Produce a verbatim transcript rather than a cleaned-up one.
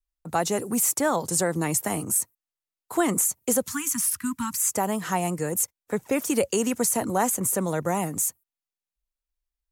budget, we still deserve nice things. Quince is a place to scoop up stunning high-end goods for fifty to eighty percent less than similar brands.